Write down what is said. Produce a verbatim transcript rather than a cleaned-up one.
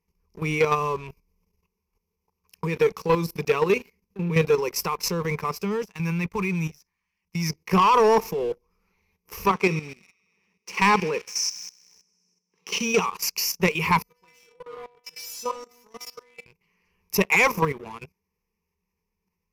we um we had to close the deli. Mm-hmm. We had to like stop serving customers, and then they put in these these god awful fucking tablets kiosks that you have to place your order on, which is so frustrating to everyone.